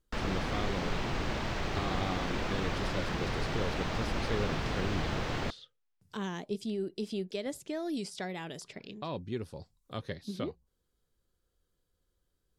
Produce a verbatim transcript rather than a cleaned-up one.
from the following, um, and it just has a list of skills, but it doesn't say what I'm trained as. Uh, if you if you get a skill, you start out as trained. Oh, beautiful. Okay, mm-hmm. so